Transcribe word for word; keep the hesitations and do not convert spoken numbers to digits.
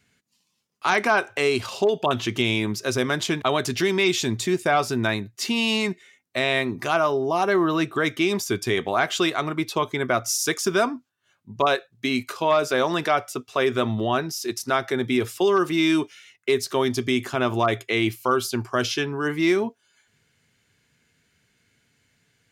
I got a whole bunch of games. As I mentioned, I went to Dreamation two thousand nineteen and got a lot of really great games to the table. Actually, I'm going to be talking about six of them, but because I only got to play them once, it's not going to be a full review. It's going to be kind of like a first impression review.